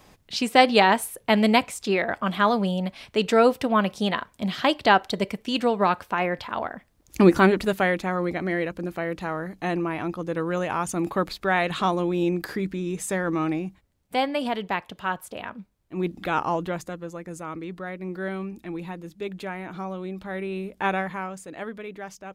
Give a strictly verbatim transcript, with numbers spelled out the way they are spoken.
She said yes, and the next year, on Halloween, they drove to Wanakina and hiked up to the Cathedral Rock Fire Tower. And we climbed up to the fire tower. We got married up in the fire tower, and my uncle did a really awesome corpse bride Halloween creepy ceremony. Then they headed back to Potsdam. And we got all dressed up as like a zombie bride and groom, and we had this big giant Halloween party at our house, and everybody dressed up